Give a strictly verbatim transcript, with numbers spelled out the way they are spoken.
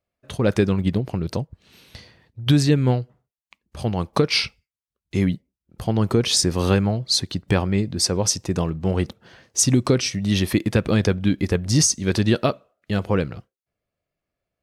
trop la tête dans le guidon, prendre le temps. Deuxièmement, prendre un coach. Et oui, prendre un coach, c'est vraiment ce qui te permet de savoir si tu es dans le bon rythme. Si le coach lui dit j'ai fait étape un, étape deux, étape dix, il va te dire ah, il y a un problème là.